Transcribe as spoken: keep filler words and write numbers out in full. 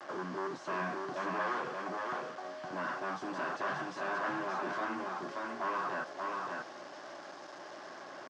Nah, langsung saja saya akan melakukan lakukan olahraga olahraga.